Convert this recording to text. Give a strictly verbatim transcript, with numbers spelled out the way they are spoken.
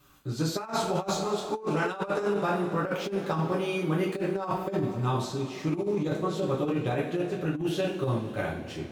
زٕساس وُہَس منٛز کوٚر رناوتن پنٕنۍ پروڈکشن کمپنی منی کرنیکا فلمز ناوٕ سۭتۍ شروٗع یتھ منٛز سۄ بطور ڈائریکٹر تہٕ پروڈیوسر کٲم کران چھِ